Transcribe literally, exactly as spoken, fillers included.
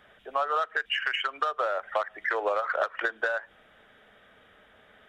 İnaqurasiya çıxışında da faktiki olaraq əslində